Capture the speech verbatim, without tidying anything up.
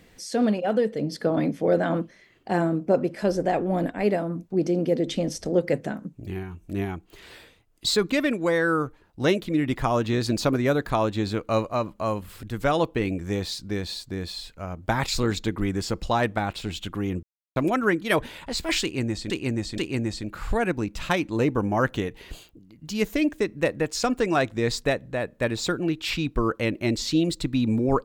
so many other things going for them. Um, but because of that one item, we didn't get a chance to look at them. Yeah, yeah. So given where Lane Community College is and some of the other colleges of of, of developing this this this uh, bachelor's degree, this applied bachelor's degree, and I'm wondering, you know, especially in this in this in this incredibly tight labor market, do you think that that, that something like this that that that is certainly cheaper and, and seems to be more